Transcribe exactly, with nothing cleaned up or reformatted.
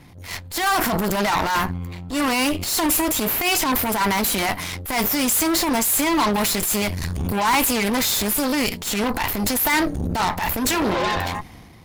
这可不得了了，因为圣书体非常复杂难学，在最兴盛的西安王国时期，古埃及人的识字率只有百分之三到百分之五。